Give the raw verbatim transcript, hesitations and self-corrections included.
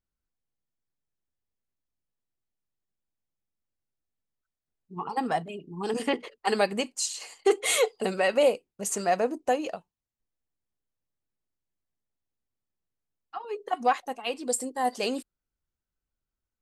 ما هو انا مقاباه، ما هو انا انا ما كدبتش. انا مقاباه، بس مقاباه بالطريقه. او انت بوحدك عادي، بس انت هتلاقيني